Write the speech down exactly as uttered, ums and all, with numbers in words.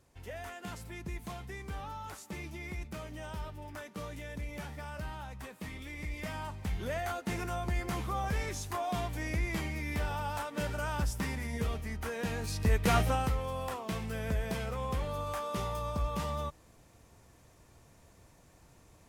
Και ένα σπίτι φωτεινό στη γειτονιά μου, με οικογένεια, χαρά και φιλία. Λέω τη γνώμη μου χωρίς φοβία, με δραστηριότητες και καθαρό νερό.